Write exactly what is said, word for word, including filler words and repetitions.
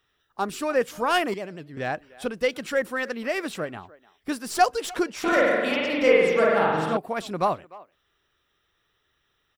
I'm sure they're trying to get him to do that so that they can trade for Anthony Davis right now. Because the Celtics could trade Anthony Davis right now. There's no question about it.